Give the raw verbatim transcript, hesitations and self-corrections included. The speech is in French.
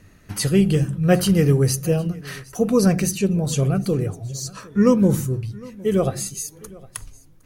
Trig, matinée de western, propose un questionnement sur l'intolérance, l'homophobie et le racisme.